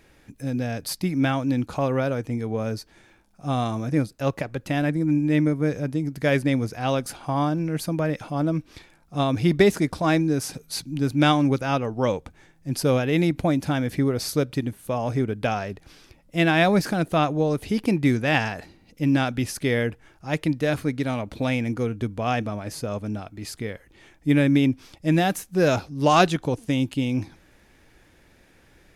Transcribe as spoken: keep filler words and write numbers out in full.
and that steep mountain in Colorado, I think it was. Um, I think it was El Capitan. I think the name of it. I think the guy's name was Alex Hahn or somebody Hahnem. Um, he basically climbed this this mountain without a rope, and so at any point in time, if he would have slipped and fall, he would have died. And I always kind of thought, well, if he can do that and not be scared, I can definitely get on a plane and go to Dubai by myself and not be scared. You know what I mean? And that's the logical thinking